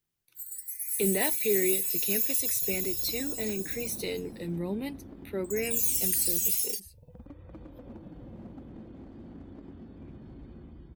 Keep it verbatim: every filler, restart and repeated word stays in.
In that period, the campus expanded to and increased in enrollment, programs, and services.